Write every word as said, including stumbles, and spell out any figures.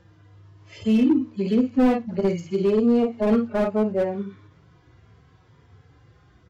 Фильм элитное подразделение эн ка вэ дэ.